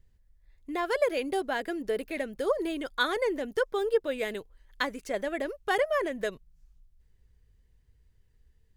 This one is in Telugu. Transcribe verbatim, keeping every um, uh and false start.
నవల రెండో భాగం దొరికడంతో నేను ఆనందంతో పొంగిపోయాను. అది చదవడం పరమానందం.